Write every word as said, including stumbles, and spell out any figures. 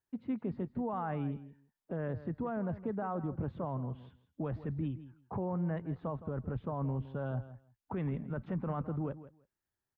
che se tu hai, eh, se tu hai una scheda audio Presonus U S B con il software Presonus, eh, quindi la centonovantadue